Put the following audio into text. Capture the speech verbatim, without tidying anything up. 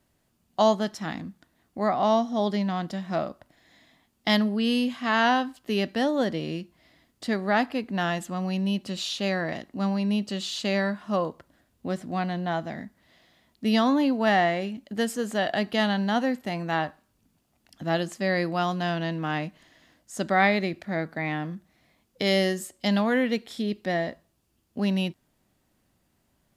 all the time. We're all holding on to hope. And we have the ability to recognize when we need to share it, when we need to share hope with one another. The only way, this is a, again another thing that that is very well known in my sobriety program, is in order to keep it, we need